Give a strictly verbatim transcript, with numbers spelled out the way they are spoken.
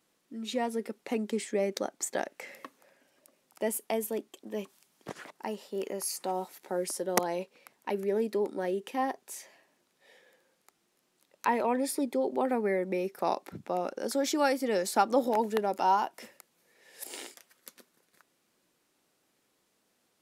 And she has like a pinkish red lipstick. This is like the... I hate this stuff personally. I really don't like it. I honestly don't want to wear makeup, but that's what she wanted to do, so I'm not holding her back.